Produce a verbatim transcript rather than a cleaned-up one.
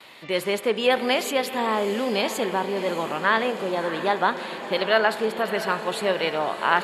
Desde este viernes y hasta el lunes, el barrio del Gorronal, en Collado Villalba, celebra las fiestas de San José Obrero.